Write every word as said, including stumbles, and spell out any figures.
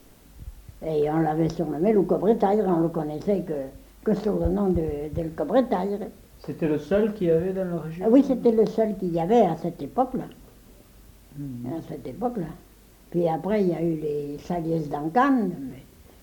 Et on l'avait surnommé le cobretaille, on le connaissait que, que sur le nom de, de le cobretaille. C'était le seul qu'il y avait dans la région? Oui, c'était le seul qu'il y avait à cette époque-là. Mmh. À cette époque-là. Puis après, il y a eu les Saliès d'Ancan, mais